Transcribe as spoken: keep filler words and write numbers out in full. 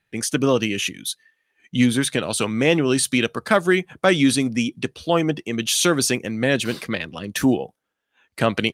stability issues. Users can also manually speed up recovery by using the Deployment Image Servicing and Management command line tool. Company